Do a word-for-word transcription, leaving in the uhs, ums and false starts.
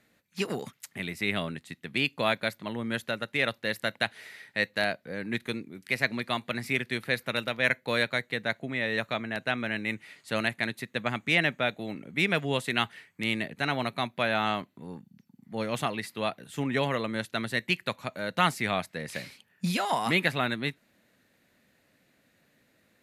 Joo. Eli siihen on nyt sitten viikko aikaa. Sitten mä luin myös täältä tiedotteesta, että, että nyt kun kesäkumikampanja siirtyy festareilta verkkoon ja kaikkea tämä kumien jakaminen ja tämmöinen, niin se on ehkä nyt sitten vähän pienempää kuin viime vuosina, niin tänä vuonna kampanjaa voi osallistua sun johdolla myös tämmöiseen TikTok-tanssihaasteeseen. Joo. Minkälainen...